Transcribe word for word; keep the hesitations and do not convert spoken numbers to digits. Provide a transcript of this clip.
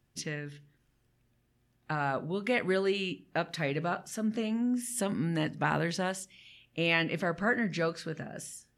Uh, we'll get really uptight about some things, something that bothers us. And if our partner jokes with us,